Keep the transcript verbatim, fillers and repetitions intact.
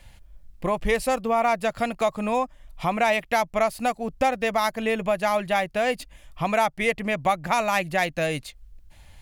Professor द्वारा जखन कखनो हमरा एकटा प्रश्नक उत्तर देबाक लेल बजाओल जाइत अछि, हमरा पेटमे बग्घा लागि जाइत अछि।